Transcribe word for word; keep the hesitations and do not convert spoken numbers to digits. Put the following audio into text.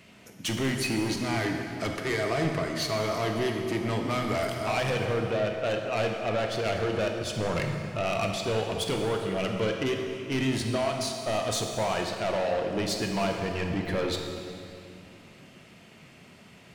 Djibouti was now a P L A base. I, I really did not know that. I had heard that. I, I've actually I heard that this morning. Uh, I'm still I'm still working on it, but it it is not uh, a surprise at all, at least in my opinion, because